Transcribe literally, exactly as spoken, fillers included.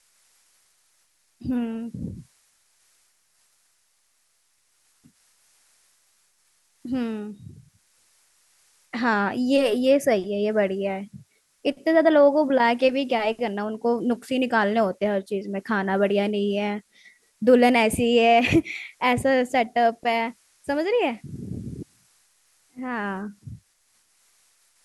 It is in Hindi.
हम्म। हम्म। हाँ, ये ये सही है, ये बढ़िया है। इतने ज्यादा लोगों को बुला के भी क्या ही करना, उनको नुक्स ही निकालने होते हैं हर चीज में। खाना बढ़िया नहीं है, दुल्हन ऐसी है, ऐसा सेटअप है, समझ रही है। हाँ।